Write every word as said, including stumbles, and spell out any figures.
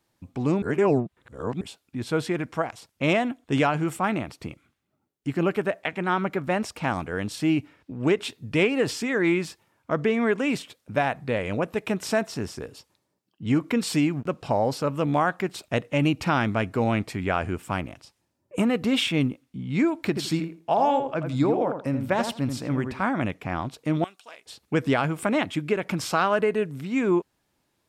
Bloomberg, the Associated Press, and the Yahoo Finance team. You can look at the economic events calendar and see which data series are being released that day and what the consensus is. You can see the pulse of the markets at any time by going to Yahoo Finance. In addition, you could see all of your investments in retirement accounts in one place. With Yahoo Finance, you get a consolidated view